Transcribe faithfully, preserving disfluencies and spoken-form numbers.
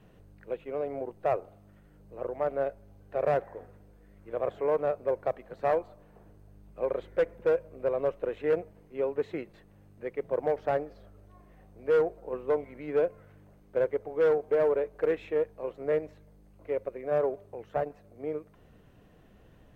la Girona Immortal, la Romana Tarraco i la Barcelona del Cap i Casals, el respecte de la nostra gent i el desig de que per molts anys Déu us doni vida per a que pugueu veure créixer els nens que apadrinareu els anys mil